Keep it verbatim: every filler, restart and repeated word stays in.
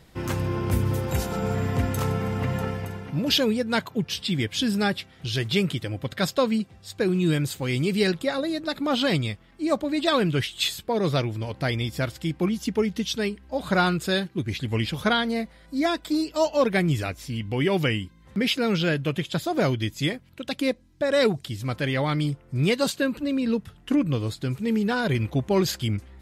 Muszę jednak uczciwie przyznać, że dzięki temu podcastowi spełniłem swoje niewielkie, ale jednak marzenie i opowiedziałem dość sporo zarówno o tajnej carskiej policji politycznej, ochrance lub jeśli wolisz ochranie, jak i o organizacji bojowej. Myślę, że dotychczasowe audycje to takie perełki z materiałami niedostępnymi lub trudno dostępnymi na rynku polskim.